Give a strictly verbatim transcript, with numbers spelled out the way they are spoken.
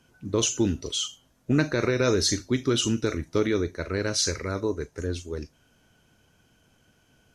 Dos puntos. Una carrera de circuito es un territorio de carrera cerrado de tres vueltas.